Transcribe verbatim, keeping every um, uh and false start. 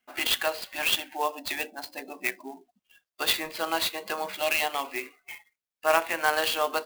kapliczka z pierwszej połowy dziewiętnastego wieku, poświęcona świętemu Florianowi. Parafia należy obecnie